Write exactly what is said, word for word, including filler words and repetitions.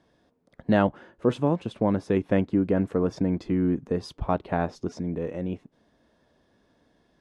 Now, first of all, just want to say thank you again for listening to this podcast, listening to any